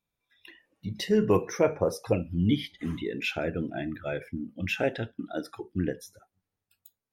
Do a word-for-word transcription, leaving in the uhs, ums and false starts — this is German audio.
Die Tilburg Trappers konnten nicht in die Entscheidung eingreifen und scheiterten als Gruppenletzter.